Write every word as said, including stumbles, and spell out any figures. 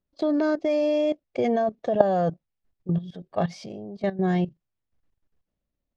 大人でってなったら難しいんじゃない